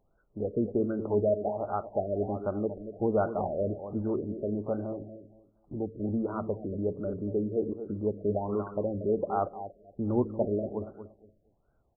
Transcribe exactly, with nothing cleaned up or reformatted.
जैसे ही पेमेंट हो जाता है आपका आवेदन सबमिट हो जाता है और इसकी जो इन्फॉर्मेशन है वो पूरी यहाँ पर पीडीएफ में दी गई है। इस पीडीएफ को डाउनलोड करें, डेट आप नोट कर लें उस